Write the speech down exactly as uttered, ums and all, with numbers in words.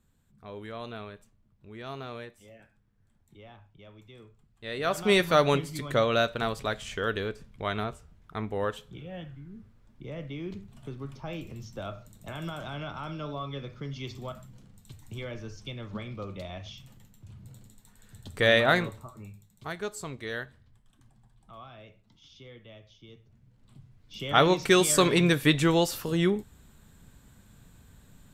Oh, we all know it. We all know it. Yeah. Yeah, yeah, we do. Yeah, he asked me if I wanted to collab, and I was like, sure, dude. Why not? I'm bored. Yeah, dude. Yeah, dude. Because we're tight and stuff. And I'm not, I'm not, I'm no longer the cringiest one here as a skin of Rainbow Dash. Okay, I'm, I got some gear. Alright, share that shit. Share I will kill some individuals for you.